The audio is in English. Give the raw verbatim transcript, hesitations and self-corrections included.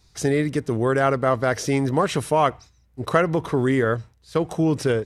vaccinated, get the word out about vaccines. Marshall Faulk, incredible career. So cool to